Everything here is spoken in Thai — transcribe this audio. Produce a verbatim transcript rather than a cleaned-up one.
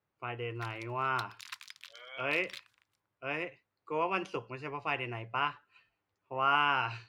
Friday Night ว่า เอ เอ้ย เอ้ย กูว่าวันศุกร์ไม่ใช่เพราะ Friday Night เปล่า? เพราะว่า